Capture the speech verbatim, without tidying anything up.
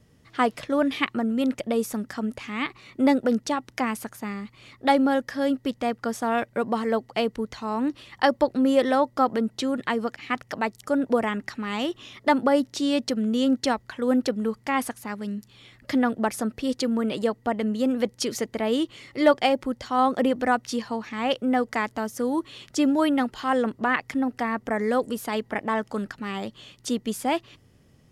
ហើយខ្លួនហាក់មិនមានក្តីសង្ឃឹមថានឹងបញ្ចប់ការសិក្សាដោយមើលឃើញពីទេពកោសល្យរបស់លោកអេពូថងឪពុកមាលោកក៏បញ្ជូនឲ្យវឹកហាត់ក្បាច់គុនបុរាណខ្មែរដើម្បីជាជំនាញជាប់ខ្លួនជំនួសការសិក្សាវិញក្នុងបទសម្ភាសន៍ជាមួយនាយកព័ត៌មានវិទ្យុស្ត្រីលោកអេពូថងរៀបរាប់ជាហោហែនៅការតស៊ូជាមួយនឹងផលលំបាកក្នុងការប្រឡូកវិស័យប្រដាល់គុនខ្មែរជាពិសេស